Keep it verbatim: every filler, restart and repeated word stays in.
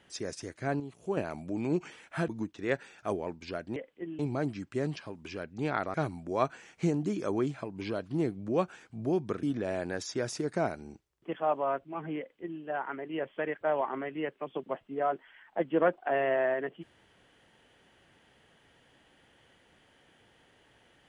سیاسیەکانی خۆیان بوون و هەر بگوترێ ئەو هەڵبژاردننی مانگی پێنج هەڵبژاردننی عراقان بووە هێندەی ئەوەی هەڵبژاردنێک بووە بۆ بڕی لایەنە سیاسیەکان. انتخابات ما هي إلا عملية سرقة وعملية نصب واحتيال أجرت نتيجة